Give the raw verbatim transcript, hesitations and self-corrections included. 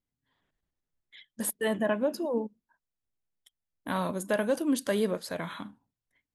بس درجاته اه بس درجاته مش طيبة بصراحة.